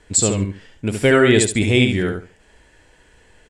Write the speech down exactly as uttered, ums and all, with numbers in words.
some nefarious behavior